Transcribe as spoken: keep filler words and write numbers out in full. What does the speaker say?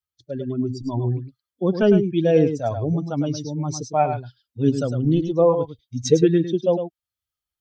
Masepaleng wa Metsimaholo o tla ipilaetsa ho motsamaisi wa masepala ho etsa bonnete ba hore ditshebeletso tsa